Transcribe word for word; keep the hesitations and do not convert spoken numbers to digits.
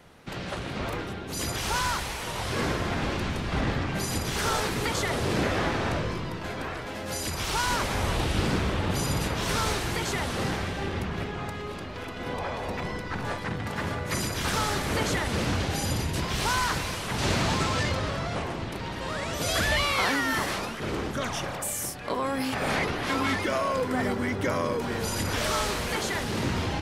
Sorry. Here we go, here we go, here we go.